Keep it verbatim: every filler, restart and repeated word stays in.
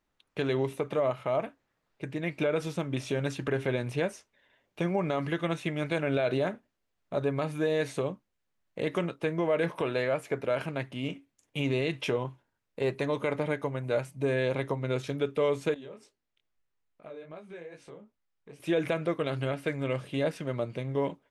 que le gusta trabajar, que tiene claras sus ambiciones y preferencias. Tengo un amplio conocimiento en el área. Además de eso, he cono- tengo varios colegas que trabajan aquí y de hecho eh, tengo cartas recomendas- de recomendación de todos ellos. Además de eso, estoy al tanto con las nuevas tecnologías y me mantengo